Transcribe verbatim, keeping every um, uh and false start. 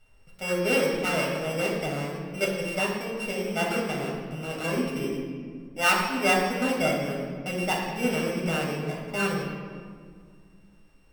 For this night I went down, lit the second tin butter lamp on my own feet, washed the rest of my bedroom, and sat to dinner with the dining room family.